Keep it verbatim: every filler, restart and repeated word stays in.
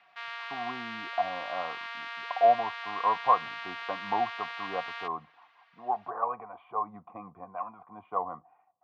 three, uh, uh, almost three, or pardon me, they spent most of three episodes. We're barely going to show you Kingpin. Then we're just going to show him.